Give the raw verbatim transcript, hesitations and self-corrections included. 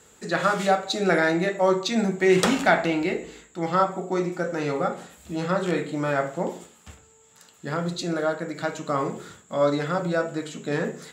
जहाँ भी आप चिन्ह लगाएंगे और चिन्ह पे ही काटेंगे तो वहाँ आपको कोई दिक्कत नहीं होगा। तो यहाँ जो है कि मैं आपको यहाँ भी चिन्ह लगा के दिखा चुका हूँ और यहाँ भी आप देख चुके हैं